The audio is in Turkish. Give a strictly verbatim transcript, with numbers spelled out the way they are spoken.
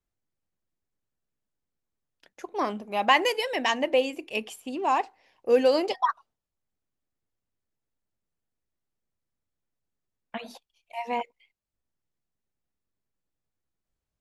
Çok mantıklı ya. Ben de diyorum ya, bende basic eksiği var. Öyle olunca da ay, evet.